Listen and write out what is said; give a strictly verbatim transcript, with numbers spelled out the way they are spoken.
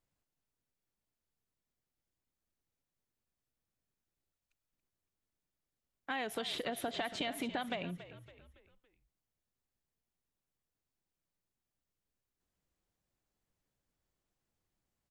Ah, eu sou, ch- eu sou chatinha assim também.